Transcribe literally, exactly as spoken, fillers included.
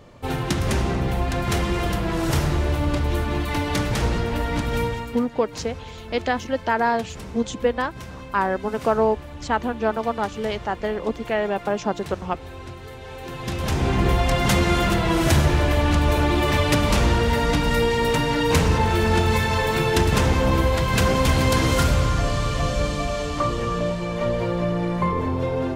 ভুল করছে, এটা আসলে তারা বুঝবে না। আর মনে করো সাধারণ জনগণ আসলে তাদের অধিকারের ব্যাপারে সচেতন হবে।